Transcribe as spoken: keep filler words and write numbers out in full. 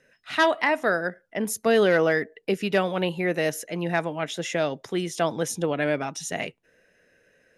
However, and spoiler alert, if you don't want to hear this and you haven't watched the show, please don't listen to what I'm about to say.